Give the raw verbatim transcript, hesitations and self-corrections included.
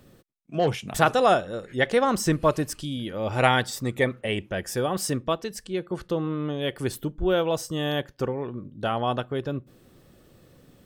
Možná. Přátelé, jak je vám sympatický hráč s nickem Apex? Je vám sympatický jako v tom, jak vystupuje vlastně, jak troll, dává takový ten